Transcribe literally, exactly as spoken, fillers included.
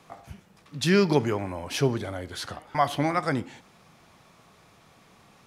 じゅうごびょうの勝負じゃないですか。まあその中に